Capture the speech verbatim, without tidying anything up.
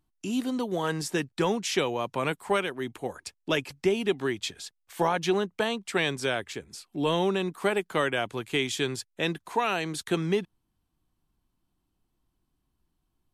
even the ones that don't show up on a credit report, like data breaches, fraudulent bank transactions, loan and credit card applications, and crimes committed.